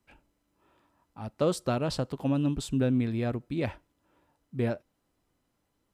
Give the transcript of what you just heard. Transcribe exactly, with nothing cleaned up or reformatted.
atau setara satu koma enam puluh sembilan miliar rupiah.